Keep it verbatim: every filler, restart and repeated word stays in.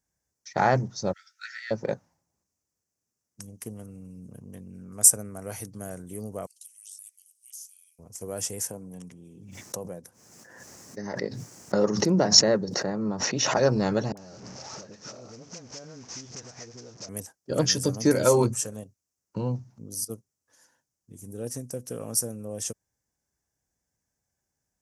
مش عارف بصراحة، دي حقيقة فعلًا. يمكن من من مثلًا ما الواحد ما اليوم بقى فبقى شايفها من الطابع ده. دي حقيقة. الروتين بقى ثابت فاهم، ما فيش حاجة بنعملها مختلفة. زمان فعلا في كذا حاجة تقدر تعملها، في يعني أنشطة زمان كتير كان في أوي. اوبشنات إمم. بالظبط. لكن دلوقتي انت بتبقى مثلا اللي هو